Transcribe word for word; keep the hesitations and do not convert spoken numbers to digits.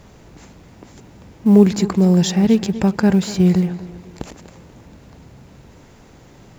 мультик малышарики по карусели